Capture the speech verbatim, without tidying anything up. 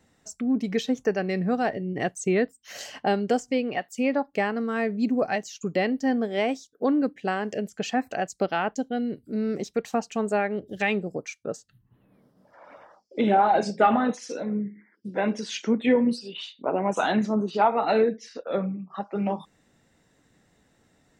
du die Geschichte dann den HörerInnen erzählst. Ähm, deswegen erzähl doch gerne mal, wie du als Studentin recht ungeplant ins Geschäft als Beraterin, ich würde fast schon sagen, reingerutscht bist. Ja, also damals ähm, während des Studiums, ich war damals einundzwanzig Jahre alt, ähm, hatte noch